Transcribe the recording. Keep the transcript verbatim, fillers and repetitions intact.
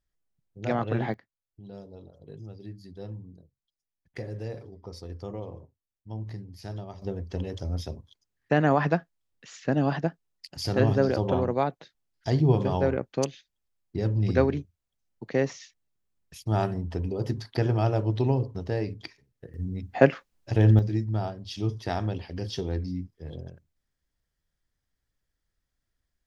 لا جمع كل ريال. حاجة. لا لا لا، ريال مدريد زيدان كأداء وكسيطرة ممكن سنة واحدة من الثلاثة مثلا. سنة واحدة. سنة واحدة. سنة ثلاثة واحدة دوري أبطال ورا طبعا. بعض. أيوة ما ثلاثة دوري هو. أبطال يا ابني ودوري وكاس. اسمعني، أنت دلوقتي بتتكلم على بطولات نتائج يعني. حلو. ريال مدريد مع انشيلوتي عمل حاجات شبه دي. آه،